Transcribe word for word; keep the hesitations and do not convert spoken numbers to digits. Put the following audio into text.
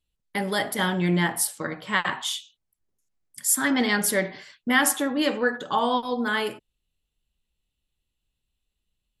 and let down your nets for a catch." Simon answered, "Master, we have worked all night